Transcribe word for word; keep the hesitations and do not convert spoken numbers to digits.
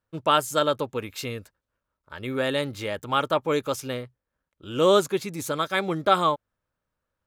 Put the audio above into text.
Pass जाला तो परिक्षेंत. आनी वेल्यान झेत मारता पळय कसलें. लज कशी दिसना काय म्हणटा हांव.